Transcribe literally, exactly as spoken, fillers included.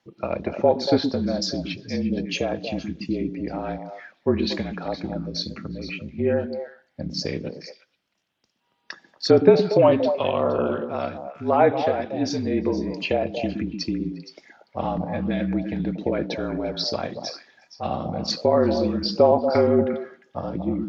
uh, default system message in the ChatGPT A P I. We're just going to copy on this information here and save it. So at this point, our uh, live chat is enabled with ChatGPT, um, and then we can deploy it to our website. Um, as far as the install code, uh, you